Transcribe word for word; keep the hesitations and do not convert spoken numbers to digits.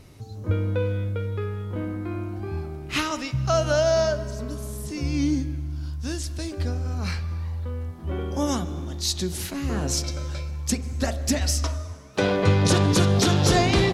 how the others must see this faker. Oh, I'm much too fast. Take that test.